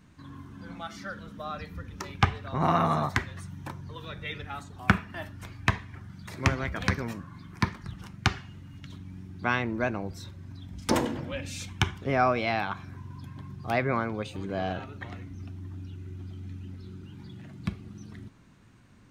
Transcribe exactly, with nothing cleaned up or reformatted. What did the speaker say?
Look at my shirtless body, freaking naked and all. Oh. I look like David Hasselhoff. More like a freaking Ryan Reynolds. I wish. Yeah, oh yeah. Well, everyone wishes that.